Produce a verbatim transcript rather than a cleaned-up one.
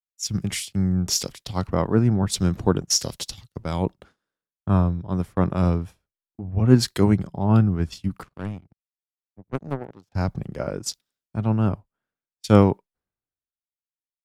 some interesting stuff to talk about, really more some important stuff to talk about um, on the front of what is going on with Ukraine. What in the world is happening, guys? I don't know. So